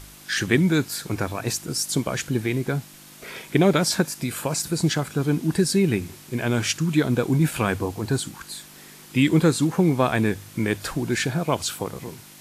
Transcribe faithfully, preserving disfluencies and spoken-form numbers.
Schwindet und reißt es zum Beispiel weniger? Genau das hat die Forstwissenschaftlerin Ute Seeling in einer Studie an der Uni Freiburg untersucht. Die Untersuchung war eine methodische Herausforderung.